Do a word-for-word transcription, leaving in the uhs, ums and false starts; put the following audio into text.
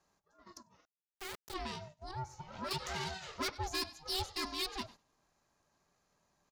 Document Whose raincoat represents East Atlanta.